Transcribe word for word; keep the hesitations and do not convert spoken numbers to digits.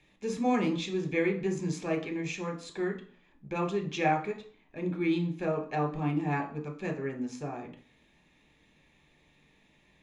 This morning she was very businesslike in her short skirt, belted jacket, and green felt alpine hat with a feather in the side.